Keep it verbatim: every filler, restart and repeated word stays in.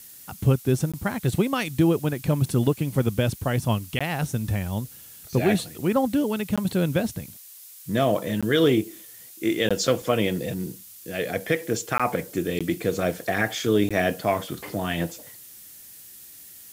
put this in practice. We might do it when it comes to looking for the best price on gas in town, but exactly. we we don't do it when it comes to investing. No, and really, and it's so funny, and, and I, I picked this topic today because I've actually had talks with clients